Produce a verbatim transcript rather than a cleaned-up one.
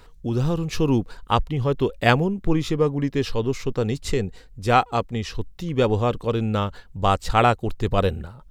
উদাহরণস্বরূপ, আপনি হয়তো এমন পরিষেবাগুলিতে সদস্যতা নিচ্ছেন, যা আপনি সত্যিই ব্যবহার করেন না বা ছাড়া করতে পারেন না।